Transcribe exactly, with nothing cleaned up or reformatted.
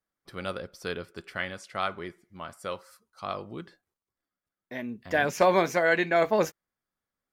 to another episode of The Trainers Tribe with myself, Kyle Wood. And, and... Dale Solomon. I'm sorry, I didn't know if I was